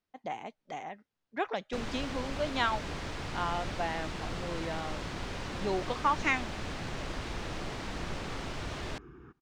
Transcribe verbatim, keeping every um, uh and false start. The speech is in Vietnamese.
đã đã rất là chung chí hướng với nhau, ờ, và mọi người, ờ, dù có khó khăn